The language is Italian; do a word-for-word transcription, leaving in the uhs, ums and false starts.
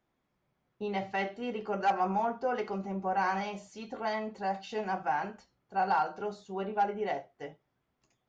In effetti ricordava molto le contemporanee Citroën Traction Avant, tra l'altro sue rivali dirette.